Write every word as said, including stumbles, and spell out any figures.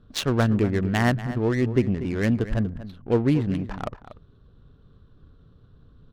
surrender your manhood or your dignity or independence or reasoning power.